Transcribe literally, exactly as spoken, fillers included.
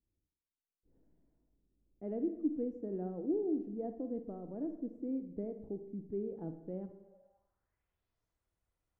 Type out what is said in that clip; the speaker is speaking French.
Elle a vite coupé celle-là. Ouh, je m'y attendais pas. Voilà ce que c'est d'être occupé à faire